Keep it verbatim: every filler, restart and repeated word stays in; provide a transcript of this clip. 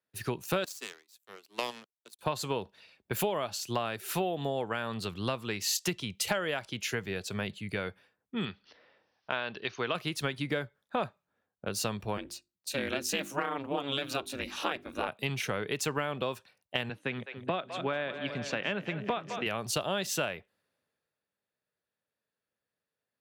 difficult first series for as long as possible. Before us lie four more rounds of lovely, sticky teriyaki trivia to make you go, hmm. And if we're lucky, to make you go, huh, at some point. So let's see if round one lives up to the hype of that intro. It's a round of anything but, where you can say anything but the answer I say.